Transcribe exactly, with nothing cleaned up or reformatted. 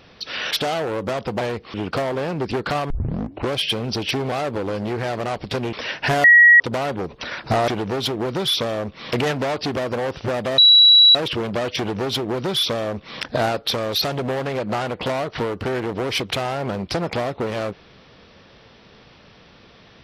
Now we're about to buy to call in with your comments, questions at your Bible, and you have an opportunity to have the Bible uh, to visit with us. Uh, again, brought to you by the North Baptist. We invite you to visit with us uh, at uh, Sunday morning at nine o'clock for a period of worship time, and ten o'clock we have